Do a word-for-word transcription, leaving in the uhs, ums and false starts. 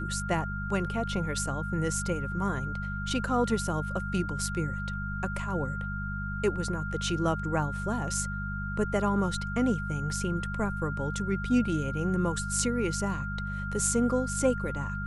that, when catching herself in this state of mind, she called herself a feeble spirit, a coward. It was not that she loved Ralph less, but that almost anything seemed preferable to repudiating the most serious act, the single sacred act